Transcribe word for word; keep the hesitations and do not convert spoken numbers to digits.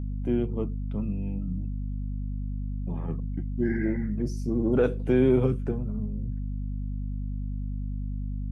हो तुम, बहुत खूबसूरत हो तुम।